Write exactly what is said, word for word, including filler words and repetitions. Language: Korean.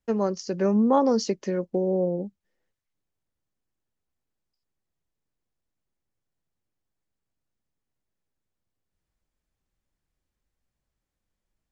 만 진짜 몇만 원씩 들고,